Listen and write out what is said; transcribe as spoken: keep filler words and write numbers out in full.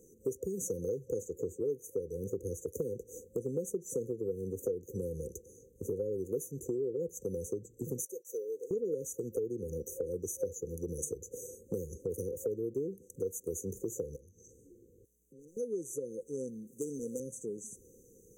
This past Sunday, Pastor Chris Riggs filled in for Pastor Kent with a message centered around the third commandment. If you've already listened to or watched the message, you can skip forward a little less than thirty minutes for our discussion of the message. Now, without further ado, let's listen to the sermon. I was uh, in getting my master's